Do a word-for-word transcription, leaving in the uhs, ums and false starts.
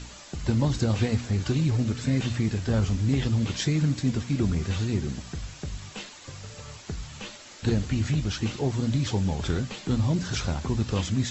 De Mazda vijf heeft driehonderdvijfenveertigduizend negenhonderdzevenentwintig kilometer gereden. De M P V beschikt over een dieselmotor, een handgeschakelde transmissie.